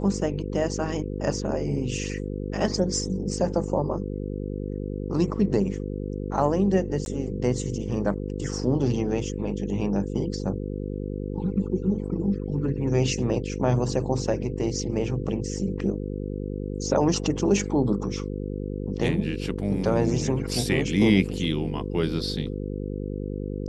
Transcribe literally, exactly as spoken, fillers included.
consegue ter essa, essas, essas, de certa forma, liquidez. Além de, desse, desses de renda, de fundos de investimento de renda fixa, os fundos de investimentos, mas você consegue ter esse mesmo princípio, são os títulos públicos. Entende? Entendi, tipo um Então existem títulos públicos. Selic, uma coisa assim.